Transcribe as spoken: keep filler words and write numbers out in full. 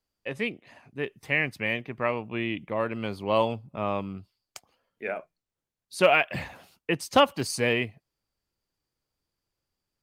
I think that Terrence Mann could probably guard him as well. Um, yeah. So I, it's tough to say.